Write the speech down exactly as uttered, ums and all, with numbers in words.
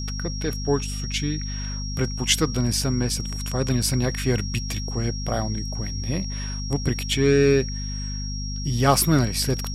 Така те в повечето случаи предпочитат да не се месят в това и да не са някакви арбитри, кое е правилно и кое не, въпреки че ясно е, нали, след като